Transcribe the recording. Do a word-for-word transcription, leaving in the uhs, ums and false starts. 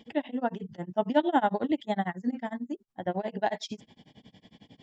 فكرة حلوة جدًا. طب يالّا باقول لِك إيه، أنا هاعزمِك عندي، أدوّقِك بقى cheese